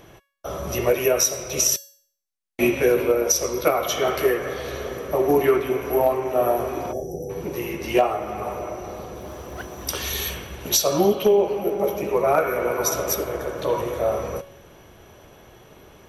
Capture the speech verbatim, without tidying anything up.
di Maria Santissima per salutarci, anche augurio di un buon di, di anno. Un saluto in particolare alla nostra azione cattolica